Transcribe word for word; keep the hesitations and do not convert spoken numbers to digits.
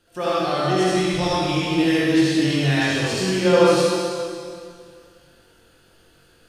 From our busy, funky, air conditioning Nashville studios,